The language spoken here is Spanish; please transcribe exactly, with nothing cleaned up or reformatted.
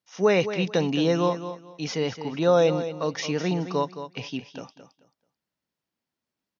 Fue escrito en griego y se descubrió en Oxirrinco, Egipto.